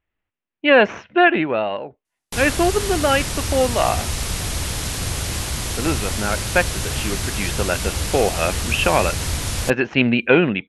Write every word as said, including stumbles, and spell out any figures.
Yes, very well. I saw them the night before last. Elizabeth now expected that she would produce a letter for her from Charlotte, as it seemed the only